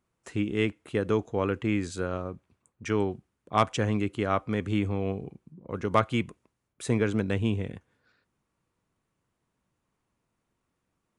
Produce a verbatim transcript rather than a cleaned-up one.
थी, एक या दो क्वालिटीज़ जो आप चाहेंगे कि आप में भी हों और जो बाकी सिंगर्स में नहीं हैं?